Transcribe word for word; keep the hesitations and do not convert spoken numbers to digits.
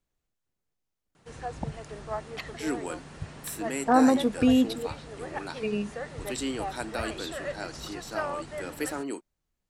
日文慈眉大眼的说法由来。我最近有看到一本书，它有介绍一个非常有